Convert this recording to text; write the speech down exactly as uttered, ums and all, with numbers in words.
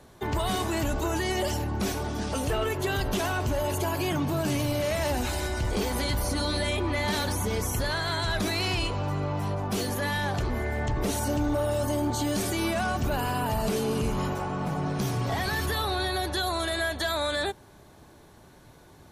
One with a bullet, a loaded gun complex, target and bullet, yeah. Is it too late now to say sorry? Cause I'm missing more than just your body. And I don't, and I don't, and I don't, and I